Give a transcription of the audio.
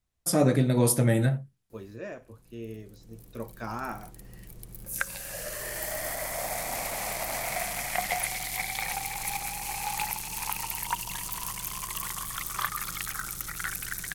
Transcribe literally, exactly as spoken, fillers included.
Engraçado aquele negócio também, né? Pois é, porque você tem que trocar.